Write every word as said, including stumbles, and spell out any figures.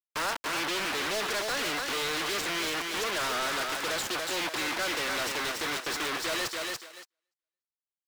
Demócrata, entre ellos menciona a Nati Peras Kuczynski, candidata en las elecciones presidenciales.